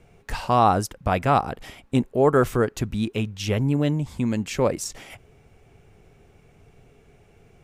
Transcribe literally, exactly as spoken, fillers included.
caused by God in order for it to be a genuine human choice.